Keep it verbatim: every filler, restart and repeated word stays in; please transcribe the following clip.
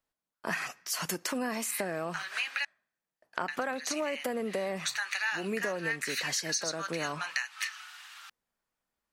아, 저도 통화했어요. 아빠랑 통화했다는데 못 믿었는지 다시 했더라고요.